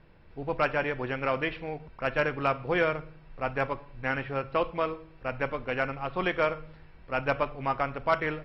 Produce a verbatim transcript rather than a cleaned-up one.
उपप्राचार्य भुजंगराव देशमुख, प्राचार्य गुलाब भोयर, प्राध्यापक ज्ञानेश्वर चौतमल, प्राध्यापक गजानन आसोलेकर, प्राध्यापक उमाकांत पाटील